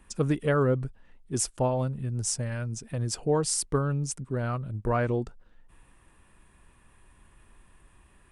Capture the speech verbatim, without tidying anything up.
of the Arab is fallen in the sands, and his horse spurns the ground unbridled.